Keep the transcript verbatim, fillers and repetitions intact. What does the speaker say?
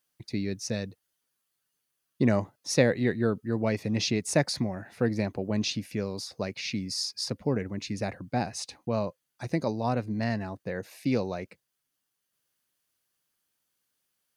to you had said, you know, Sarah, your your your wife initiates sex more, for example, when she feels like she's supported, when she's at her best. Well, I think a lot of men out there feel like